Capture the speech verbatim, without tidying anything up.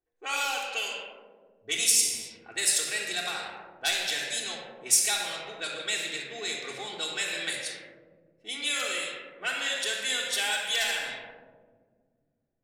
Fatto! Benissimo, adesso prendi la pala, vai in giardino e scava una buca due metri per due e profonda un metro e mezzo. Signori, ma nel giardino ce l'abbiamo!